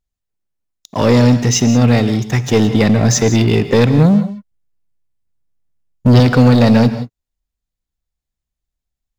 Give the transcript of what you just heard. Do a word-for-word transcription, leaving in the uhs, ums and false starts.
Obviamente siendo realistas que el día no va a ser eterno, ya como en la noche.